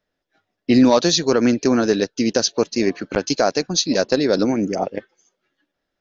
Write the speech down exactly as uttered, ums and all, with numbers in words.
Il nuoto è sicuramente una delle attività sportive più praticate e consigliate a livello mondiale.